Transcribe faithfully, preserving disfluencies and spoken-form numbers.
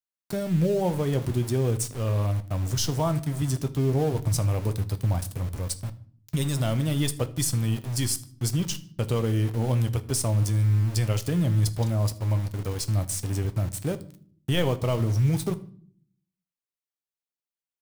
мова, я буду делать э, там, вышиванки в виде татуировок. Он сам работает тату-мастером просто. Я не знаю, у меня есть подписанный диск Знич, который он мне подписал на день, день рождения. Мне исполнялось, по-моему, тогда восемнадцать или девятнадцать лет. Я его отправлю в мусор.